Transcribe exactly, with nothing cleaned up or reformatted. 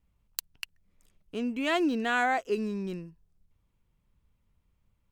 Ndua nyinara enyinyin.